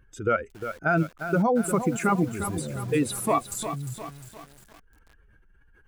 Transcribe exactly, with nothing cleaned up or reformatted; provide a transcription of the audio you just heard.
today. And the whole fucking travel business is fucked.